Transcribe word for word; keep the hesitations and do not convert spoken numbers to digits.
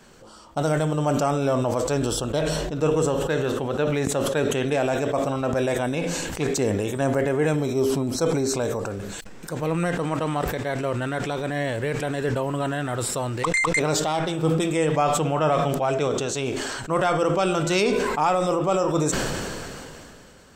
అందుకంటే ముందు మన ఛానల్లో ఉన్న ఫస్ట్ టైం చూస్తుంటే ఇంతవరకు సబ్స్క్రైబ్ చేసుకోకపోతే ప్లీజ్ సబ్స్క్రైబ్ చేయండి. అలాగే పక్కన ఉన్న బెల్ ఐకాన్ని క్లిక్ చేయండి. ఇక నేను పెట్టే వీడియో మీకు యూస్ఫుల్ ఇస్తే ప్లీజ్ లైక్ కొట్టండి. ఇక పొలంనే టొమాటో మార్కెట్ యార్డ్లో నిన్నట్లాగానే రేట్లు అనేది డౌన్గానే నడుస్తూ ఉంది. ఇక్కడ స్టార్టింగ్ ఫిఫ్టీన్ కేజీ బాక్స్ మూడో రకం క్వాలిటీ వచ్చేసి నూట యాభై రూపాయల నుంచి ఆరు వందల రూపాయల వరకు తీసుకు